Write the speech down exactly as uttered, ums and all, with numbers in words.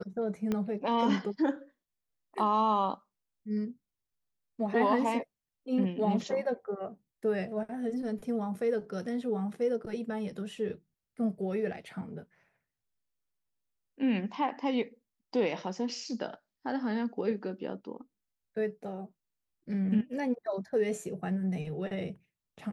所以我听的会更多。哦，嗯，我还很喜欢听王菲的歌，对，我还很喜欢听王菲的歌，但是王菲的歌一般也都是用国语来唱的。嗯，他他有对，好像是的，他的好像国语歌比较多。对的，嗯，那你有特别喜欢的哪一位唱